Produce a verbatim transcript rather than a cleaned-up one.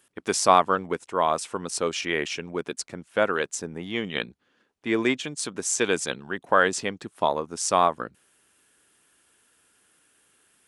If the sovereign withdraws from association with its confederates in the Union, the allegiance of the citizen requires him to follow the sovereign.